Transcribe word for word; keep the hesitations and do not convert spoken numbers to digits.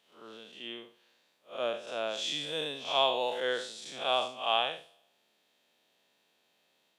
review. But uh, she's been in Audible Air since two thousand five.